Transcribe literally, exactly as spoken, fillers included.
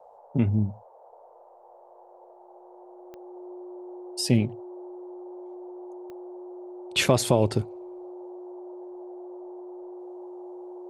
Uhum. Sim. Te faz falta.